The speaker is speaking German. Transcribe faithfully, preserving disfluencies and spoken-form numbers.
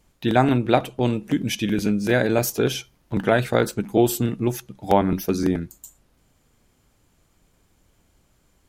Die langen Blatt- und Blütenstiele sind sehr elastisch und gleichfalls mit großen Lufträumen versehen.